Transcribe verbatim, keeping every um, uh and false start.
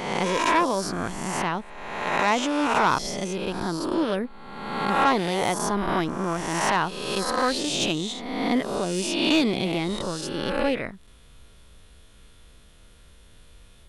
As it travels north and south, gradually drops as it becomes cooler, and finally, at some point north and south, its course is changed and it flows in again towards the equator.